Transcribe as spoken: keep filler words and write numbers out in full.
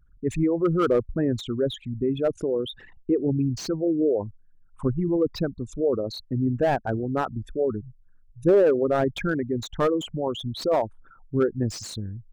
If he overheard our plans to rescue Dejah-Thoris, it will mean civil war, for he will attempt to thwart us, and in that I will not be thwarted. There would I turn against Tardos Mors himself, were it necessary.